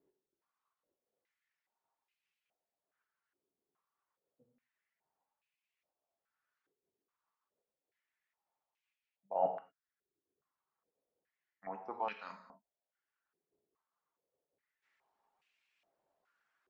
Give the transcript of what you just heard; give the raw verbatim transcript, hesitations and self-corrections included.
Bom, muito bom então.